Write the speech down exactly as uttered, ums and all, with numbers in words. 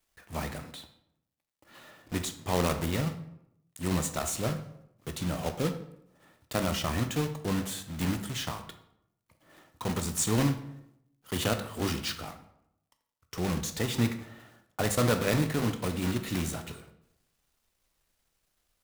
Weigand. Mit Paula Beer, Jonas Dassler, Bettina Hoppe, Tanja Schahentürk und Dimitri Schad. Komposition Richard Ruzicka. Ton und Technik Alexander Brennecke und Eugenie Kleesattel.